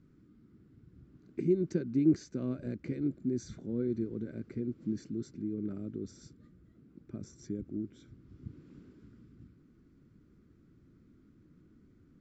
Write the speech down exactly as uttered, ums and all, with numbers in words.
Hinterdings da Erkenntnisfreude oder Erkenntnislust Leonardos passt sehr gut.